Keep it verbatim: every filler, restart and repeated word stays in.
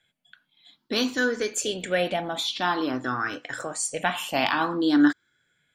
Beth oeddet ti'n dweud am Awstralia ddoe, achos efallai awn ni am ychydig.